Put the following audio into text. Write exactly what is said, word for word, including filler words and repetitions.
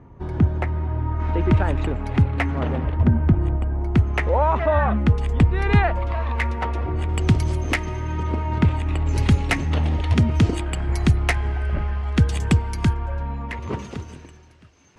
Take your time too. Come on, then. Oh, you did it!